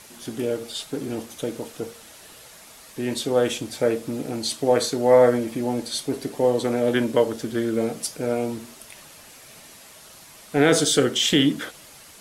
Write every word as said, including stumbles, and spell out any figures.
to be able to split enough to take off the, the insulation tape and, and splice the wiring if you wanted to split the coils on it. I didn't bother to do that. Um, and as they're so cheap,